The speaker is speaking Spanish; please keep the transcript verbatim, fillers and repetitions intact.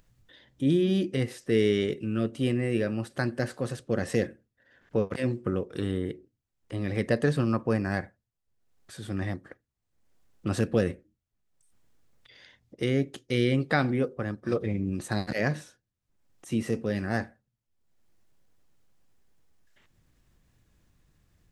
y este, no tiene, digamos, tantas cosas por hacer. Por ejemplo, eh, en el G T A tres uno no puede nadar. Eso es un ejemplo. No se puede. Eh, en cambio, por ejemplo, en San Andreas sí se puede nadar.